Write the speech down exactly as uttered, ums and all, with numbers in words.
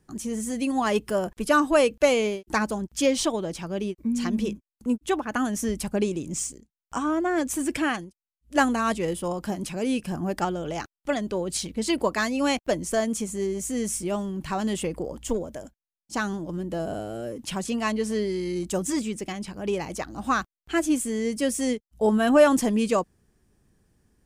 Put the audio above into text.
其实是另外一个比较会被大众接受的巧克力产品、嗯、你就把它当成是巧克力零食啊，那吃吃看，让大家觉得说可能巧克力可能会高热量，不能多吃。可是果干因为本身其实是使用台湾的水果做的，像我们的巧心干就是九字橘子干巧克力来讲的话，它其实就是我们会用陈皮酒